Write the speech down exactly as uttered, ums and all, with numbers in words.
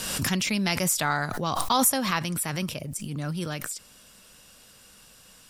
country megastar while also having seven kids. You know he likes